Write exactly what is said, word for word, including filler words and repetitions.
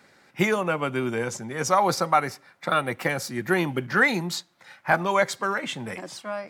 He'll never do this. And it's always somebody trying to cancel your dream. But dreams have no expiration dates. That's right.